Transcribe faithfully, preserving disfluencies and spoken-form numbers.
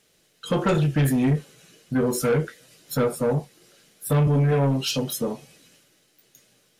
trois place du Pézier, zéro cinq, cinq cents, Saint-Bonnet-en-Champsaur.